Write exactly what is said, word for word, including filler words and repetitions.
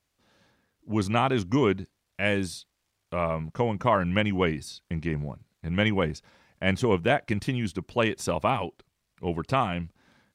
was not as good as um, Coen Carr in many ways in game one, in many ways. And so if that continues to play itself out over time,